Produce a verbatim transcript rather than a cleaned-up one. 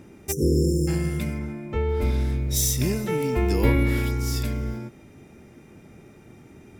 Серый дождь.